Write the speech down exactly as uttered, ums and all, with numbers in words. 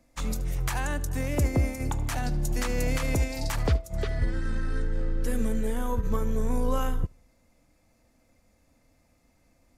A ти, а ти, ти мене обманула.